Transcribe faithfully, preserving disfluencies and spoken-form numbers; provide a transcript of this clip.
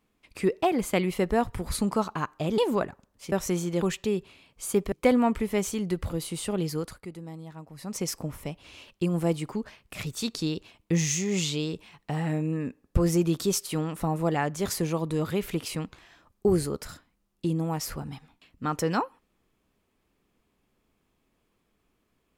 que elle, ça lui fait peur pour son corps à elle. Et voilà, c'est peur, ces idées rejetées, c'est tellement plus facile de reçu sur les autres que de manière inconsciente, c'est ce qu'on fait. Et on va du coup critiquer, juger, euh, poser des questions, enfin voilà, dire ce genre de réflexion aux autres et non à soi-même. Maintenant,